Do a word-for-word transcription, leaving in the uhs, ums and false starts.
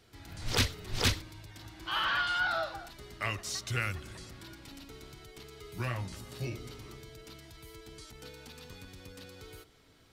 Outstanding. Round four.